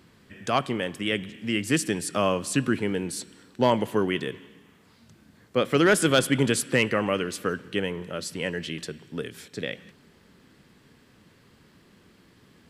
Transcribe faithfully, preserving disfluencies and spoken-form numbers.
document the, the existence of superhumans long before we did. But for the rest of us, we can just thank our mothers for giving us the energy to live today.